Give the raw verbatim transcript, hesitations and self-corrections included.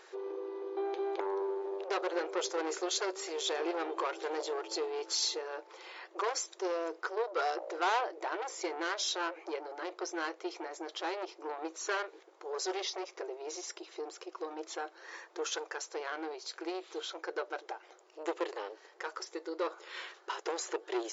Dobar dan, poštovani slušalci, želim vam Gordana Đurđević. Gost Kluba dva danas je naša jedna od najpoznatijih, najznačajnijih glumica, pozorišnih, televizijskih, filmskih glumica, Dušanka Stojanović-Glib. Dušanka, dobar dan. Dobar dan. Kako ste, Dudo? Pa dosta pristojno.